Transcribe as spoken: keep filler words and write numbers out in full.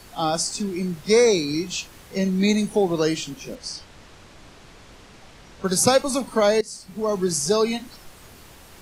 us to engage in meaningful relationships. For disciples of Christ who are resilient,